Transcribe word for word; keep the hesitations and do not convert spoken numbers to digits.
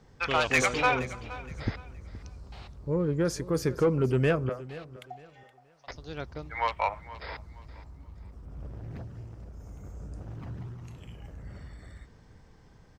C'est comme ça. Oh les gars, c'est quoi cette com de merde là? Attendez la com. C'est moi, pardon.